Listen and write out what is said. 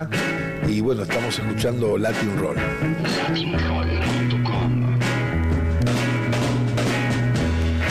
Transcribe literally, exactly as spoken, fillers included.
Y bueno, estamos escuchando Latin Roll. latin roll punto com